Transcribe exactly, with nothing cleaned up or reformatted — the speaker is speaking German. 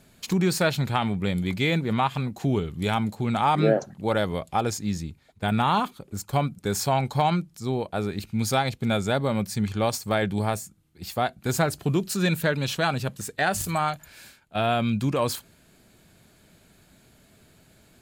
Studio-Session, kein Problem. Wir gehen, wir machen, cool. Wir haben einen coolen Abend, yeah. whatever, alles easy. Danach, es kommt, der Song kommt, so, also ich muss sagen, ich bin da selber immer ziemlich lost, weil du hast, ich war, das als Produkt zu sehen, fällt mir schwer. Und ich habe das erste Mal ähm, Dude aus